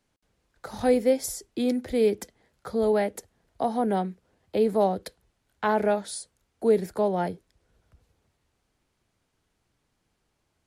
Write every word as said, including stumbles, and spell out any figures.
Cyhoeddus un pryd clywed ohonom ei fod aros gwyrdd golau.